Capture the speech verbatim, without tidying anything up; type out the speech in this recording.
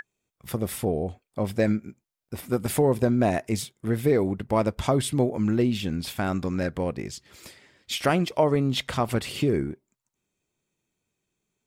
for the four of them, that the four of them met, is revealed by the post-mortem lesions found on their bodies. Strange orange-covered hue